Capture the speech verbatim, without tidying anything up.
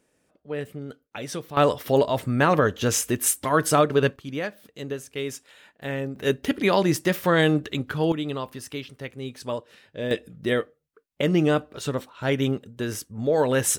with an I S O file full of malware. Just it starts out with a P D F in this case, and uh, typically all these different encoding and obfuscation techniques, well, uh, they're ending up sort of hiding this more or less